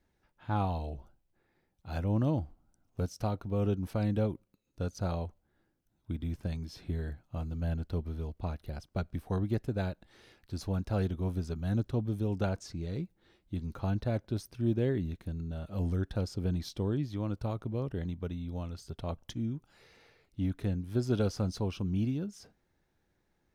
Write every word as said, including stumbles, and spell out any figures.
How? I don't know. Let's talk about it and find out. That's how we do things here on the Manitobaville podcast. But before we get to that, just want to tell you to go visit manitobaville dot c a. You can contact us through there. You can uh, alert us of any stories you want to talk about or anybody you want us to talk to. You can visit us on social medias.